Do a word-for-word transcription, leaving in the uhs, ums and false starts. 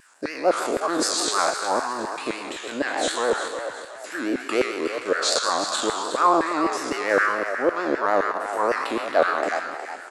They left the Wednesday platform and came to the next road. Three gay restaurants with well names in the area were routed before it came down.